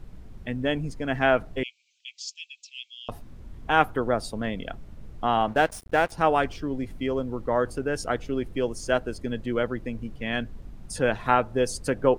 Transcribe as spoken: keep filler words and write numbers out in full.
and then he's going to have a extended time off after WrestleMania. Um, that's that's how I truly feel in regards to this. I truly feel that Seth is going to do everything he can to have this to go